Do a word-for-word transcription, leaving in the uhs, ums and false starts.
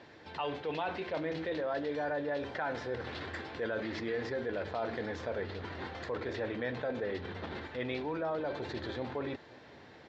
automáticamente le va a llegar allá el cáncer de las disidencias de las FARC en esta región, porque se alimentan de ello. En ningún lado de la Constitución política